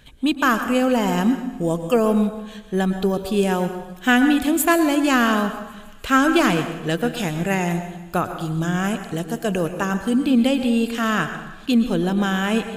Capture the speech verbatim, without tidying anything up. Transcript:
มีปากเรียวแหลมหัวกลมลำตัวเพียวหางมีทั้งสั้นและยาวเท้าใหญ่แล้วก็แข็งแรงเกาะกิ่งไม้แล้วก็กระโดดตามพื้นดินได้ดีค่ะกินผลไม้